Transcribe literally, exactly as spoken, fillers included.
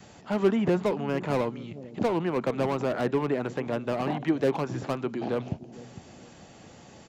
Huh, really? He doesn't talk to Mecha about me. He talked to me about Gundam once. I, I don't really understand Gundam. I only build them because it's fun to build them.